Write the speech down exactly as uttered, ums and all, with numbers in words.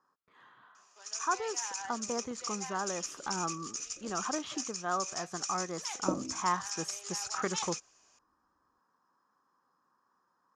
How does um, Beatriz Gonzalez, um, you know, how does she develop as an artist um, past this this critical